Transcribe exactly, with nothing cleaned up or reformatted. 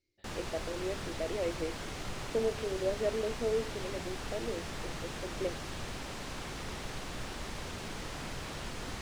etapa universitaria, a veces como que uno hacer los hobbies que no le gustan es, es, es complejo.